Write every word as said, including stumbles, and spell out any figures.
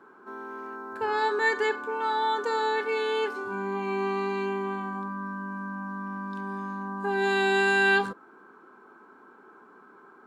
comme des plants d'olivier.